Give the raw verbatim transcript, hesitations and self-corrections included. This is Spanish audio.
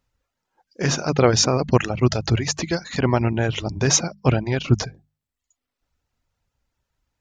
Es atravesada por la ruta turística germano-neerlandesa Oranier-Route.